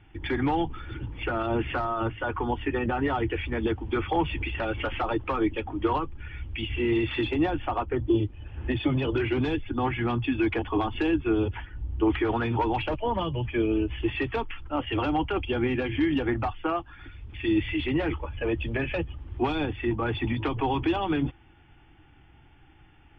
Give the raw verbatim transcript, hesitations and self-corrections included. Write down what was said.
Actuellement, ça, ça, ça a commencé l'année dernière avec la finale de la Coupe de France et puis ça, ça s'arrête pas avec la Coupe d'Europe. Puis c'est, c'est génial, ça rappelle des, des souvenirs de jeunesse dans le Juventus de quatre-vingt-seize. Euh, donc euh, on a une revanche à prendre. Hein, donc euh, c'est, c'est top, hein, c'est vraiment top. Il y avait la Juve, il y avait le Barça. C'est, c'est génial, quoi. Ça va être une belle fête. Ouais, c'est, bah, c'est du top européen même.